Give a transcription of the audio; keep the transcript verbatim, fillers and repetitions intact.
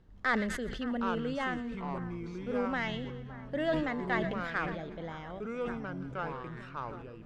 อ่านหนังสือพิมพ์วันนี้หรือยังรู้ไหมเรื่องนั้นกลายเป็นข่าวใหญ่ไปแล้วเรื่องนั้นกลายเป็นข่าวใหญ่